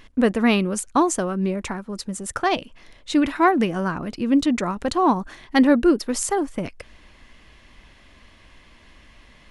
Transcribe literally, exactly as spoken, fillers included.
But the rain was also a mere trifle to Missus Clay. She would hardly allow it even to drop at all, and her boots were so thick